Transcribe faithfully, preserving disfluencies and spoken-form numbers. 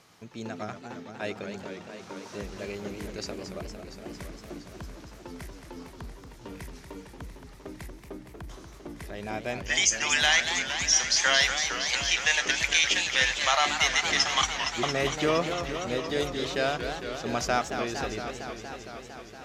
Yung pinaka icon icon then ilagay niyo dito sa baba. Try natin. Please do like, subscribe, and hit the notification bell para updated kayo sa mga medyo medyo hindi siya sumasakto yung salita.